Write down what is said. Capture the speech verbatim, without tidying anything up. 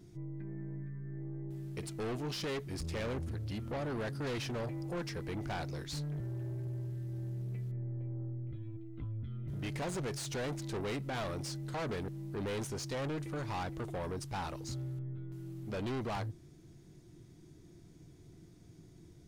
Its oval shape is tailored for deepwater recreational or tripping paddlers. Because of its strength to weight balance, carbon remains the standard for high-performance paddles. The new Black